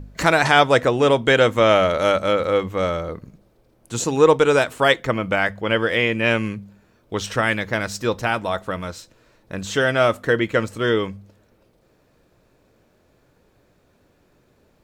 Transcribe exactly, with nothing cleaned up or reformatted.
kind of have like a little bit of a, a, a of a, just a little bit of that fright coming back whenever A and M was trying to kind of steal Tadlock from us. And sure enough, Kirby comes through.